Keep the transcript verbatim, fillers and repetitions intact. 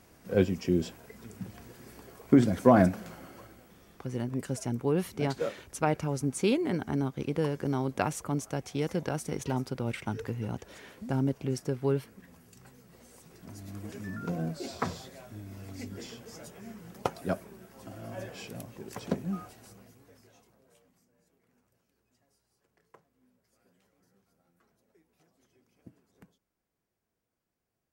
As you choose. Who's next? Brian. Präsidenten Christian Wulff, der zweitausendzehn in einer Rede genau das konstatierte, dass der Islam zu Deutschland gehört. Damit löste Wulff Yes. Yep. I shall give it to you.